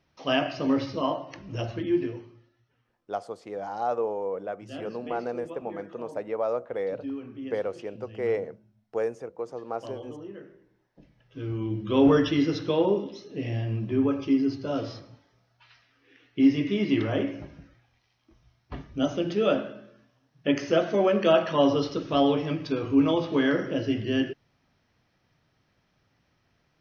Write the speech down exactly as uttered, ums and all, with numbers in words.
Clamp, somersault, that's what you do. La sociedad o la visión humana en este momento nos ha llevado a creer, pero siento que pueden ser cosas más sencillas. To go where Jesus goes and do what Jesus does. Easy peasy, right? Nothing to it. Except for when God calls us to follow him to who knows where, as he did